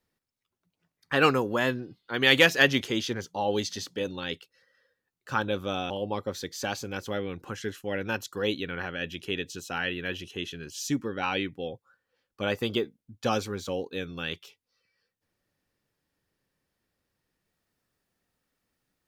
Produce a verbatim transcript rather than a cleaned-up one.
I don't know when. I mean, I guess education has always just been like kind of a hallmark of success, and that's why everyone pushes for it. And that's great, you know, to have an educated society, and education is super valuable. But I think it does result in like